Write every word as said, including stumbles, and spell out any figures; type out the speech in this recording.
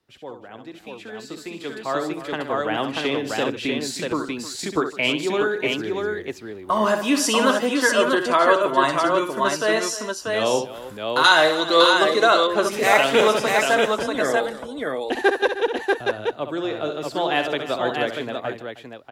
more rounded features. So seeing Jotaro with kind of a round chin instead of being super, being super angular, angular, it's really weird. Oh, have you seen the picture of Jotaro with the lines removed from his face? No, no. I will go look it up because he actually looks like a seven, looks like a seventeen-year-old. A really a small aspect of the art direction that art direction that.